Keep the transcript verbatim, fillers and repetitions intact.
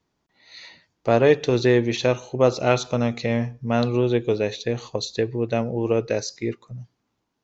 برای توضیح بیشتر خوب است عرض کنم که من روز گذشته خواسته بودم او را دستگیر کنم.